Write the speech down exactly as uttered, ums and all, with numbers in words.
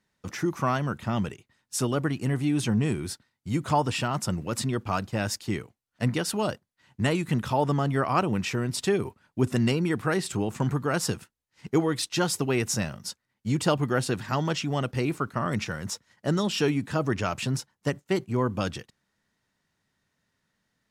Of true crime or comedy, celebrity interviews or news, you call the shots on what's in your podcast queue. And guess what? Now you can call them on your auto insurance too with the Name Your Price tool from Progressive. It works just the way it sounds. You tell Progressive how much you want to pay for car insurance, and they'll show you coverage options that fit your budget.